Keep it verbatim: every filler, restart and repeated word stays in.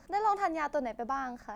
ได้ลองทานยาตัวไหนไปบ้างคะ